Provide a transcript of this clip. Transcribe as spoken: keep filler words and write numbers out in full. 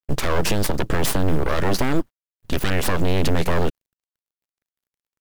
intelligence of the person who orders them? Do you find yourself needing to make all the